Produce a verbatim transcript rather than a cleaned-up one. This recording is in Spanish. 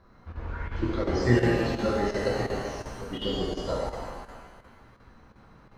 Su cabecera es la ciudad de Zacatecas, capital del estado.